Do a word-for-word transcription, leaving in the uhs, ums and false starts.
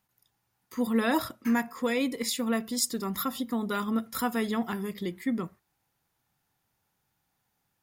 Pour l'heure, McQuaid est sur la piste d'un trafiquant d'armes travaillant avec les Cubains.